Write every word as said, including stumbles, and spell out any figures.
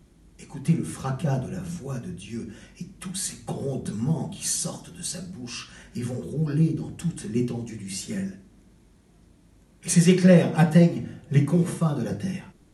Écoutez le fracas de la voix de Dieu et tous ces grondements qui sortent de sa bouche et vont rouler dans toute l'étendue du ciel. Et ces éclairs atteignent les confins de la terre.